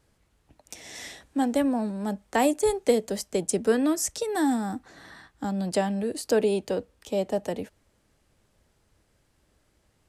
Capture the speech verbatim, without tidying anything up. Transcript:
まあでも、まあ、大前提として自分の好きなあのジャンル、ストリート系だったり